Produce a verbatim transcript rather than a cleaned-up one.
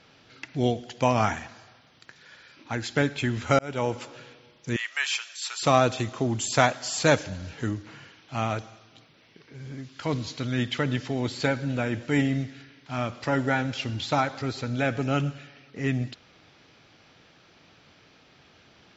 walked by. I expect you've heard of the mission society called Sat seven, who uh, constantly twenty-four seven they beam uh, programs from Cyprus and Lebanon in